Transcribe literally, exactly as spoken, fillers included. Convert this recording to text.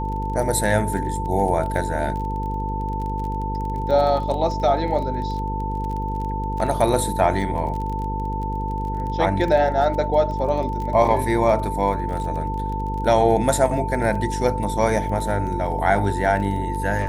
خمس أيام في الأسبوع وهكذا يعني. انت خلصت تعليم ولا لسه؟ أنا خلصت تعليم اه. عشان عن كده يعني عندك وقت فراغ انك اه في ت- وقت فاضي مثلا. لو مثلا ممكن أديك شوية نصايح مثلا لو عاوز يعني ازاي